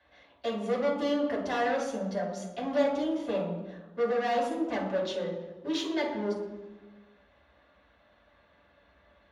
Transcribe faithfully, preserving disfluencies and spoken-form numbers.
exhibiting catarrhal symptoms and getting thin with a rise in temperature, we should not lose